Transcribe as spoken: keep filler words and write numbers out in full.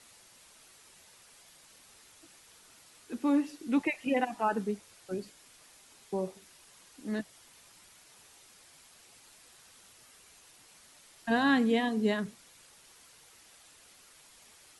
Pois, do que é que era a Barbie? Pois, porra. Mas, ah, yeah, yeah.